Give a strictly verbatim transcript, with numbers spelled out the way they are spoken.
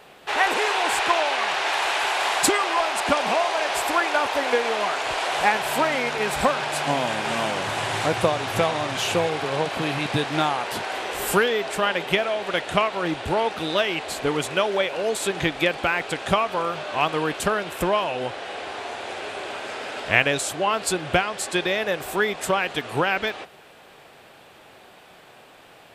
And he will score! Two runs come home, and it's three nothing New York. And Fried is hurt. Oh, no. I thought he fell on his shoulder. Hopefully he did not. Fried trying to get over to cover. He broke late. There was no way Olsen could get back to cover on the return throw. And as Swanson bounced it in and Fried tried to grab it,